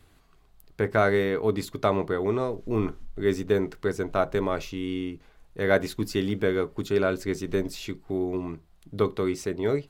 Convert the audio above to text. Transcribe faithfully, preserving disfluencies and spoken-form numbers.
pe care o discutam împreună. Un rezident prezenta tema și era discuție liberă cu ceilalți rezidenți și cu doctorii seniori.